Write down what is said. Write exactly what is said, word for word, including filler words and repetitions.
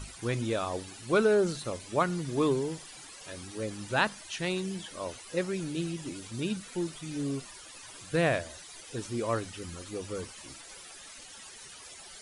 when ye are willers of one will, and when that change of every need is needful to you, there is the origin of your virtue.